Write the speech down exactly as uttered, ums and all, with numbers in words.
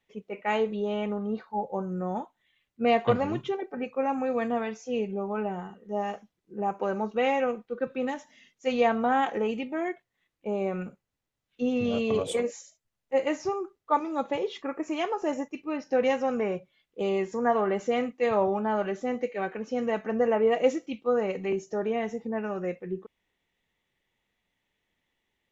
si te cae bien un hijo o no. Me acordé Ujú. mucho de una película muy buena, a ver si luego la, la, la podemos ver, o tú qué opinas. Se llama Lady Bird, em, No la y conozco. es, e- es un coming of age, creo que se llama, o sea, ese tipo de historias donde es un adolescente o una adolescente que va creciendo y aprende la vida, ese tipo de, de historia, ese género de película